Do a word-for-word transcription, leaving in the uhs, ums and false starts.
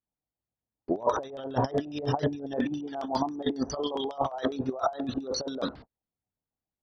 وخير الهدي هدي نبينا محمد صلى الله عليه وآله وسلم